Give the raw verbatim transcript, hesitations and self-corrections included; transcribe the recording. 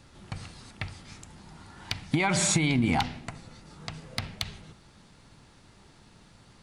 Yersinia.